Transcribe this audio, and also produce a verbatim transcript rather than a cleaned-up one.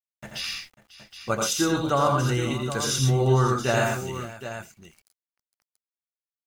but still dominated the smaller Daphne.